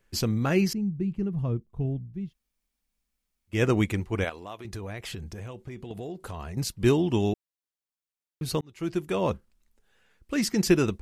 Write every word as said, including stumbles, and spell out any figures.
this amazing beacon of hope called Vision. Together we can put our love into action to help people of all kinds build or live on the truth of God. Please consider the